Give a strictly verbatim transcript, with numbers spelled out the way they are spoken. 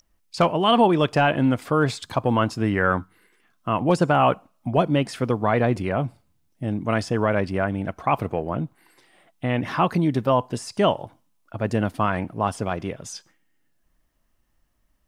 So a lot of what we looked at in the first couple months of the year uh, was about what makes for the right idea. And when I say right idea, I mean a profitable one. And how can you develop the skill of identifying lots of ideas?